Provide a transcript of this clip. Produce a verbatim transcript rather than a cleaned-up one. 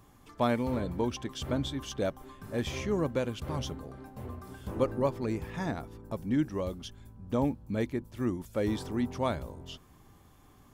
final and most expensive step as sure a bet as possible. But roughly half of new drugs don't make it through phase three trials.